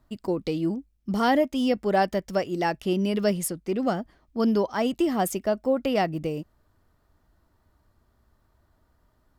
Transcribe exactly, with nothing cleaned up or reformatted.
ಈ ಕೋಟೆಯು ಭಾರತೀಯ ಪುರಾತತ್ವ ಇಲಾಖೆ ನಿರ್ವಹಿಸುತ್ತಿರುವ ಒಂದು ಐತಿಹಾಸಿಕ ಕೋಟೆಯಾಗಿದೆ.